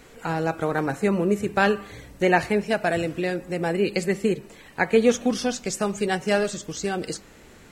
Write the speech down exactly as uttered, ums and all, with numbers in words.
a la programación municipal de la Agencia para el Empleo de Madrid, es decir, aquellos cursos que están financiados exclusivamente